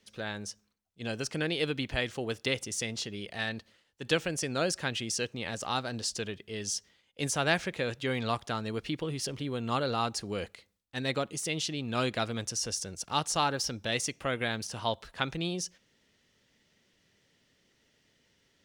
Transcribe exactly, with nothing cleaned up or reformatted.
plans, you know, this can only ever be paid for with debt, essentially. And the difference in those countries, certainly as I've understood it, is in South Africa during lockdown, there were people who simply were not allowed to work, and they got essentially no government assistance outside of some basic programs to help companies.